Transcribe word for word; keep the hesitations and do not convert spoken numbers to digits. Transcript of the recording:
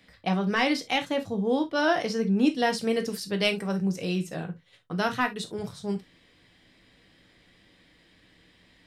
Ja, wat mij dus echt heeft geholpen, is dat ik niet last minute hoef te bedenken wat ik moet eten. Want dan ga ik dus ongezond